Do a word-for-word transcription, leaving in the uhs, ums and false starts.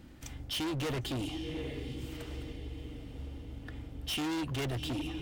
Chi, get a key. Chi, get a key.